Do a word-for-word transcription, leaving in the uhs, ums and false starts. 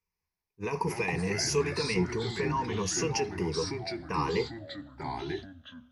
L'acufene è solitamente un fenomeno soggettivo, tale